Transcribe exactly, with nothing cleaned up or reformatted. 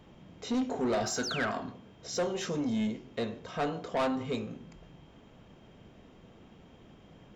Tikula Sakram, Song Chun Yi, and Tan Thuan Heng.